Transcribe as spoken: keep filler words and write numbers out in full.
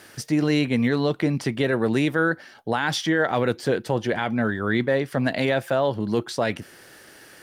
league and you're looking to get a reliever, last year I would have t- told you Abner Uribe from the A F L, who looks like